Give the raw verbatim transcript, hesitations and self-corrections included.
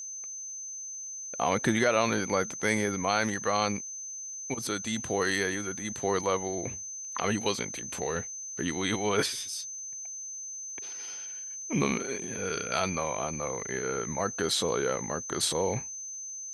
Um, because you got on it, like the thing is, Miami Ron was a depoy. Yeah, he was a depoy level. I mean, he wasn't depoy, but he, he was. Yeah, I know, I know. Yeah, Marcus Gasol. Yeah, Marcus Gasol.